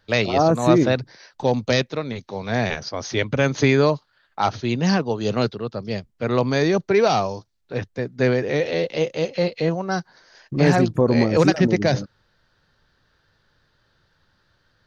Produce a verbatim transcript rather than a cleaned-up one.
ley. Eso Ah, no va a sí. ser con Petro ni con eso. Siempre han sido afines al gobierno de turno también. Pero los medios privados, este, debe- eh, eh, eh, eh, eh, es una, es algo- eh, una Desinformación, crítica. ¿verdad?